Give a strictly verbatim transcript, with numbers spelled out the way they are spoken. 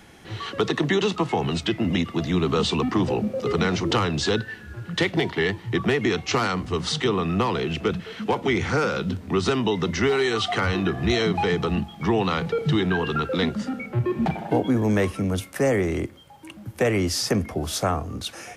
But the computer's performance didn't meet with universal approval. The Financial Times said, technically, it may be a triumph of skill and knowledge, but what we heard resembled the dreariest kind of neo-Webern drawn out to inordinate length. What we were making was very, very simple sounds.